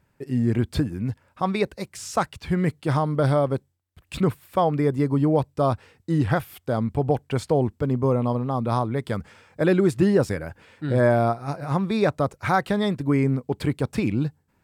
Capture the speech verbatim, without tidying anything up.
i rutin. Han vet exakt hur mycket han behöver knuffa om det är Diego Jota i höften på bortre stolpen i början av den andra halvleken. Eller Luis Diaz är det. Mm. Eh, han vet att här kan jag inte gå in och trycka till